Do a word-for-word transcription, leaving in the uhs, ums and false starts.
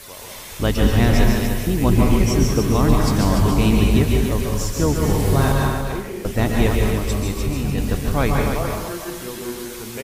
Legend has it, anyone who kisses the Blarney Stone will gain the gift of the skillful flatterer, but that gift must be attained at the price